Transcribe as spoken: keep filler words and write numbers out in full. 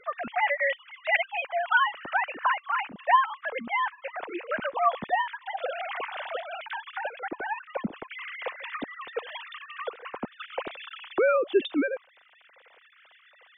Predators dedicate their lives fighting high flying battles to the death to compete with the world's best. Well, just a minute.